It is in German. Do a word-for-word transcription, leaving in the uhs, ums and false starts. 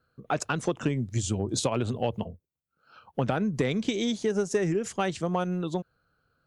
als Antwort kriegen, wieso, ist doch alles in Ordnung. Und dann denke ich, ist es sehr hilfreich, wenn man so